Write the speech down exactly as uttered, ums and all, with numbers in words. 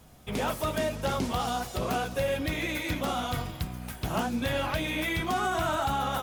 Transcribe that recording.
يافا بنت ما تهدني ما النعيمة